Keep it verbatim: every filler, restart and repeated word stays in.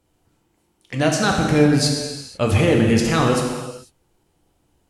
And that's not because of him and his talent. That's